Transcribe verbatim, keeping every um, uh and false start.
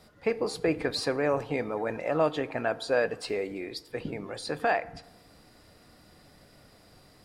People speak of surreal humor when illogic and absurdity are used for humorous effect.